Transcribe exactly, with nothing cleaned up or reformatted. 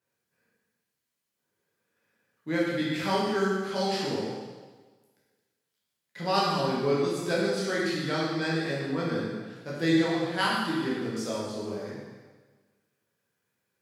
We have to be counter-cultural. Come on, Hollywood, let's demonstrate to young men and women that they don't have to give themselves away.